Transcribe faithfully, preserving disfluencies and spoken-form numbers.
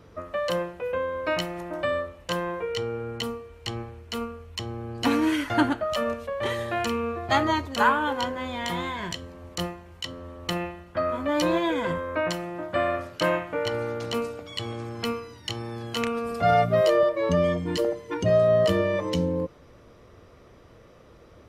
나나야 좀 나와. 나나야 나나야